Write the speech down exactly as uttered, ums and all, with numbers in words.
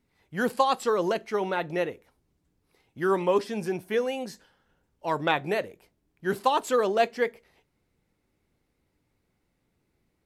Your thoughts are electromagnetic. Your emotions and feelings are magnetic. Your thoughts are electric.